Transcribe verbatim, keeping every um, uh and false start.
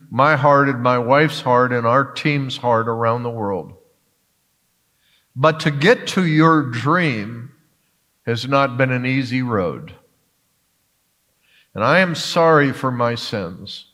my heart and my wife's heart and our team's heart around the world. But to get to your dream has not been an easy road. And I am sorry for my sins.